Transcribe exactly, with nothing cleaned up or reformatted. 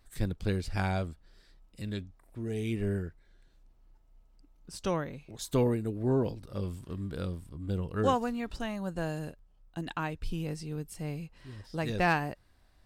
kind of players have in a greater story story in the world of of Middle Earth. Well, when you're playing with a an I P, as you would say, yes. like yes. that,